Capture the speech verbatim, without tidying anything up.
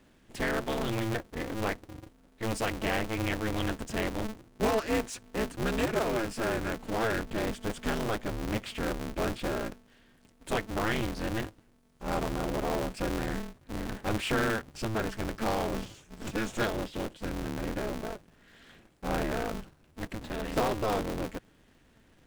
terrible, and we it, like it was like gagging everyone at the table. Well, it's it's menudo is an acquired taste. It's kind of like a mixture of a bunch of. It's like brains, isn't it? I don't know what all it's in there. Yeah. I'm sure somebody's gonna call us just tell us what's in menudo, but I uh I can tell you. Salt dog will look at.